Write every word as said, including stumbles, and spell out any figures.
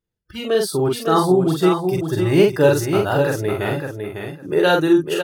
भी मैं सोचता हूँ मुझे कितने कर्ज अदा करने हैं, मेरा दिल